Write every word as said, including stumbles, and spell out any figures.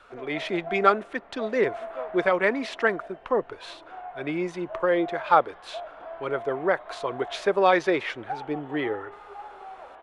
Recently she had been unfit to live, without any strength of purpose, an easy prey to habits, one of the wrecks on which civilization has been reared.